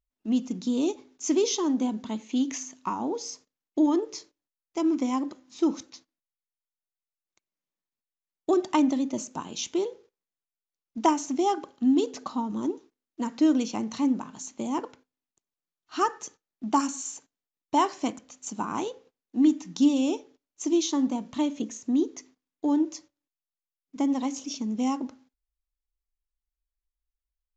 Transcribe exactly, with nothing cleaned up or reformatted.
mit G zwischen dem Präfix aus und dem Verb sucht. Und ein drittes Beispiel. Das Verb mitkommen, natürlich ein trennbares Verb, hat das Perfekt zwei mit G zwischen dem Präfix mit und dem restlichen Verb